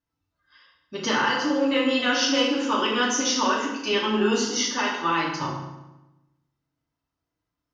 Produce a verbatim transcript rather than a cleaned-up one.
Mit der Alterung der Niederschläge verringert sich häufig deren Löslichkeit weiter.